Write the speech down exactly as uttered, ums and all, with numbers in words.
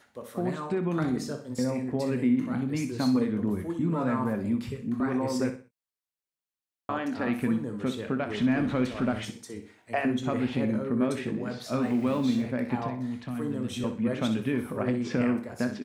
But for now, practice up in standard quality, you need somebody to do it. You know that well. You, you do a lot of that time taken for production and post-production and publishing and promotion is overwhelming. In fact, it takes more time than the job you're trying to do, right? So that's